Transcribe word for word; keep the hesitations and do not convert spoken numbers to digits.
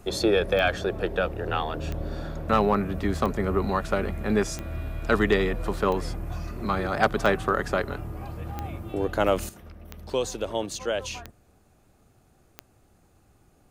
You see that they actually picked up your knowledge. And I wanted to do something a bit more exciting, and this, every day, it fulfills my uh, appetite for excitement. We're kind of close to the home stretch.